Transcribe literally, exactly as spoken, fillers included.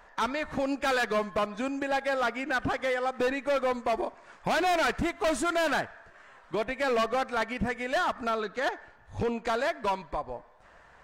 আমি সোনকালে গম পাম, যোনবিলাকে লাগি নাথাকে অলপ দেৰিকৈ গম পাব, হয় নে নহয়? ঠিক কৈছো নে নাই? গতিকে লগত লাগি থাকিলে আপোনালোকে সোনকালে গম পাব।